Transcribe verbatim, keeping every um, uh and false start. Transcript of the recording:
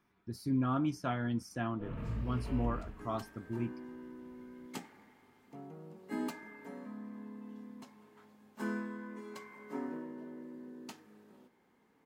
The tsunami sirens sounded once more across the bleak